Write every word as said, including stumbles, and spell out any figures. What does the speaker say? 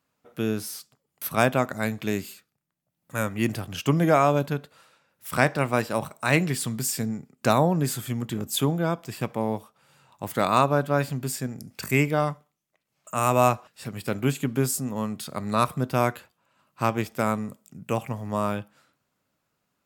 bis Freitag eigentlich ähm, jeden Tag eine Stunde gearbeitet. Freitag war ich auch eigentlich so ein bisschen down, nicht so viel Motivation gehabt. Ich habe auch auf der Arbeit war ich ein bisschen träger, aber ich habe mich dann durchgebissen und am Nachmittag habe ich dann doch nochmal